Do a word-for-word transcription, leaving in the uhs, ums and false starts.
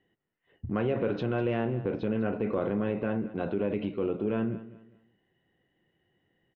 Maila pertsonalean, pertsonen arteko harremanetan, naturarekiko loturan...